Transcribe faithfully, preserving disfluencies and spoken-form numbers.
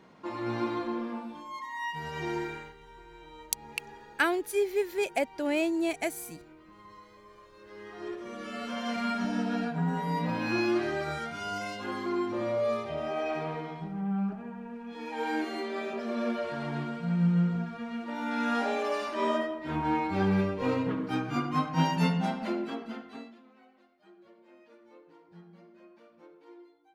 Auntie Vivi etoenye esi.